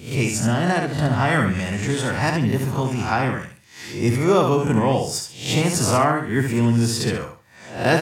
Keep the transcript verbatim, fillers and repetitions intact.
case nine out of ten hiring managers are having difficulty hiring. If you have open roles, chances are you're feeling this too. That's